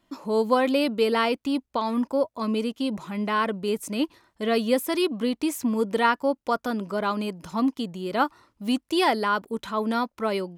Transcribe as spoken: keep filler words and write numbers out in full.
होवर्डले बेलायती पाउन्डको अमेरिकी भण्डार बेच्ने र यसरी ब्रिटिस मुद्राको पतन गराउने धम्की दिएर वित्तीय लाभ उठाउन प्रयोग